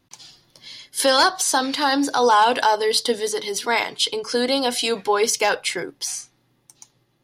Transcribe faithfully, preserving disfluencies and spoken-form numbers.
Philip sometimes allowed others to visit his ranch, including a few Boy Scout troops.